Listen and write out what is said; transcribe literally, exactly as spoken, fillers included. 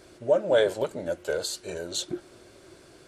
One way of looking at this is